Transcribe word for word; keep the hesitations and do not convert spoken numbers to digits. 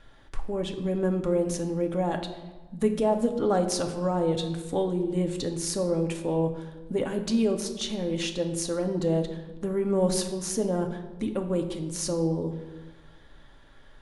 Poured remembrance and regret, the gathered lights of riot and folly lived and sorrowed for, the ideals cherished and surrendered, the remorseful sinner, the awakened soul.